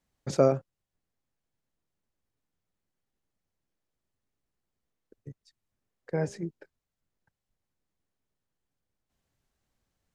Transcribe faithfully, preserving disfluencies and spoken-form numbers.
Pasada. Casi.